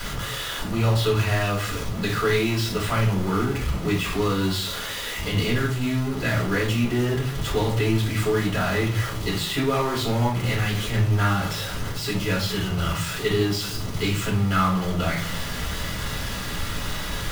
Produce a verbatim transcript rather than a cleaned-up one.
We also have The Craze, The Final Word, which was an interview that Reggie did twelve days before he died. It's two hours long, and I cannot suggest it enough. It is a phenomenal documentary.